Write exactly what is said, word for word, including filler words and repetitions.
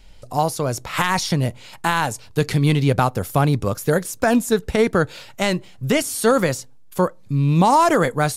also as passionate as the community about their funny books. They're expensive paper. And this service for moderate restaurants